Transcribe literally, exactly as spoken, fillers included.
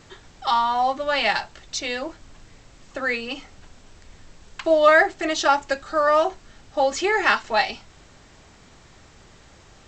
all the way up. Two, three, four. Finish off the curl. Hold here halfway.